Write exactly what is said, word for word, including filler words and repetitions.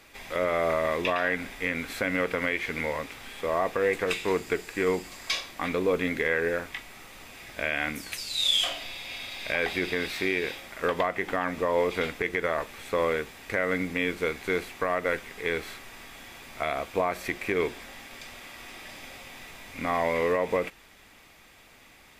uh, line in semi-automation mode. So operator put the cube on the loading area, and as you can see, robotic arm goes and pick it up. So it's telling me that this product is a plastic cube. Now robot